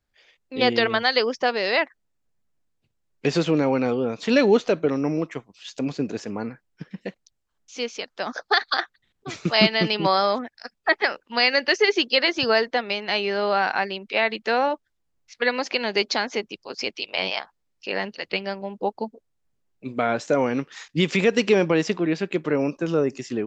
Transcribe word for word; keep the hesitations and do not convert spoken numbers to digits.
Y a tu Y hermana le gusta beber. esa es una buena duda. Sí le gusta, pero no mucho. Pues, estamos entre semana. Sí, es cierto. Bueno, ni modo. Bueno, entonces si quieres igual también ayudo a, a limpiar y todo. Esperemos que nos dé chance tipo siete y media, que la entretengan un poco. Va, está bueno. Y fíjate que me parece curioso que preguntes lo de que si le